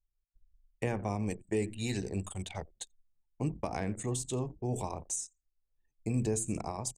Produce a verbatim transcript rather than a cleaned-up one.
Er war mit Vergil in Kontakt und beeinflusste Horaz, in dessen Ars